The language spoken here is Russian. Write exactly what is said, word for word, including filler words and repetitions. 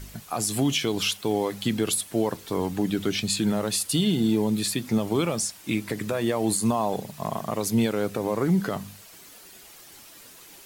озвучил, что киберспорт будет очень сильно расти, и он действительно вырос. И когда я узнал размеры этого рынка,